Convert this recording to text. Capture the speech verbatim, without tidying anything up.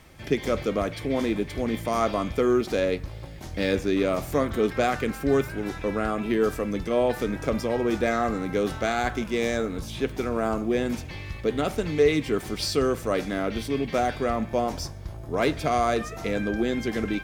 pick up to by twenty to twenty-five on Thursday as the uh, front goes back and forth around here from the Gulf, and it comes all the way down and it goes back again, and it's shifting around winds. But nothing major for surf right now, just little background bumps, right tides, and the winds are going to be